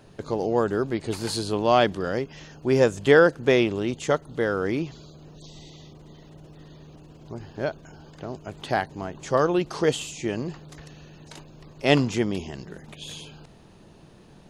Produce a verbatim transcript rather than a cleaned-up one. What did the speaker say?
order because this is a library. We have Derek Bailey, Chuck Berry. Yeah, don't attack my Charlie Christian and Jimi Hendrix.